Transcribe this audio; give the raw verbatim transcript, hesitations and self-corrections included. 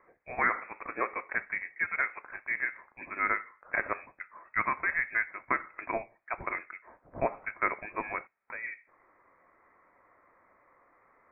Ой, я закрытый, хитрый, закрытый, это супер. Это замечательно, поэтому я поражен. Вот это он за мной стоит.